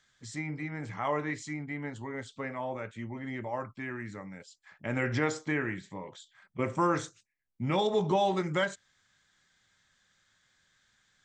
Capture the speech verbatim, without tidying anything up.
seeing demons. How are they seeing demons? We're going to explain all that to you. We're going to give our theories on this. And they're just theories, folks. But first, Noble Gold Investment.